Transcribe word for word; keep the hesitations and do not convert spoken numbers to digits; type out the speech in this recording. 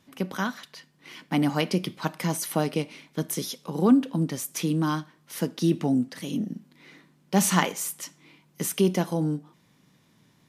gebracht. Meine heutige Podcast-Folge wird sich rund um das Thema Vergebung drehen. Das heißt, es geht darum,